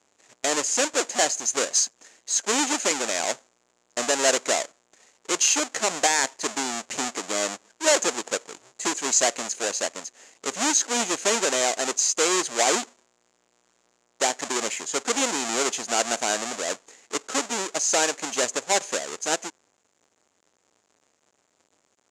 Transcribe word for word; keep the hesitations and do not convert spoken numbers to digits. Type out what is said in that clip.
And a simple test is this. Squeeze your fingernail and then let it go. It should come back to being pink again relatively quickly, two, three seconds, four seconds. If you squeeze your fingernail and it stays white, that could be an issue. So it could be anemia, which is not enough iron in the blood. It could be a sign of congestive heart failure. It's not the